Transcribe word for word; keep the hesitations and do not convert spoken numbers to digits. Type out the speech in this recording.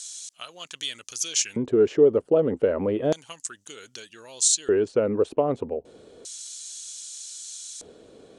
I want to be in a position to assure the Fleming family and Humphrey Good that you're all serious and responsible.